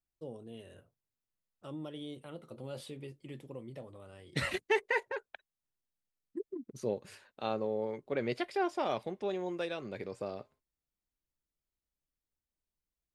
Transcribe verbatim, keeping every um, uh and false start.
そうね。あんまり、あなたが友達いるところを見たことがない。そう。あの、これめちゃくちゃさ、本当に問題なんだけどさ、